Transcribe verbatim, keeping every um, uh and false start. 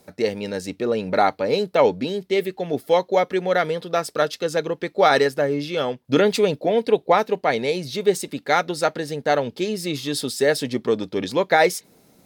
A Terminas e pela Embrapa em Taubim teve como foco o aprimoramento das práticas agropecuárias da região. Durante o encontro, quatro painéis diversificados apresentaram cases de sucesso de produtores locais